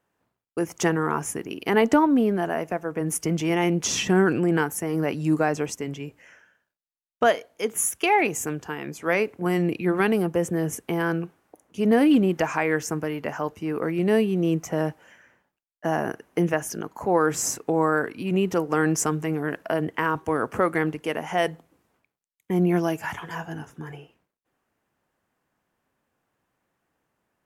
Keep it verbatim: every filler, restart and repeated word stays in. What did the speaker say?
with generosity. And I don't mean that I've ever been stingy, and I'm certainly not saying that you guys are stingy. But it's scary sometimes, right? When you're running a business and you know you need to hire somebody to help you, or you know you need to uh, invest in a course, or you need to learn something, or an app or a program to get ahead. And you're like, I don't have enough money.